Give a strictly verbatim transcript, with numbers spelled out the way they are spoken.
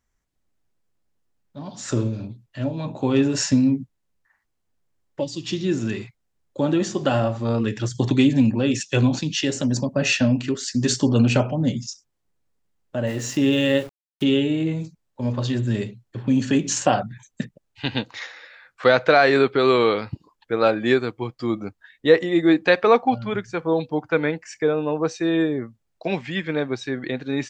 Nossa, é uma coisa assim, posso te dizer. Quando eu estudava letras português e inglês, eu não sentia essa mesma paixão que eu sinto estudando japonês. Parece que, como eu posso dizer, eu fui enfeitiçado. Foi atraído pelo, pela letra, por tudo. E, e até pela cultura que você falou um pouco também, que se querendo ou não, você convive, né? Você entra nesse